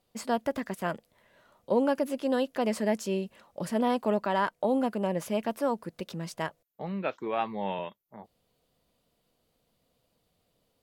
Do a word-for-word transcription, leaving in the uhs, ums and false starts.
育ったタカさん。音楽好きの一家で育ち、幼い頃から音楽のある生活を送ってきました。音楽はもう